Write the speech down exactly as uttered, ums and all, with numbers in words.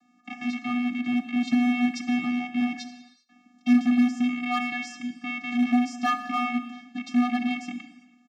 Introducing Wondersuite Baby Homes dot com, the tool that makes